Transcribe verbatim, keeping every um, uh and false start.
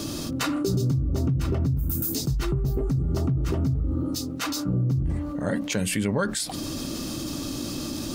All right, transducer works.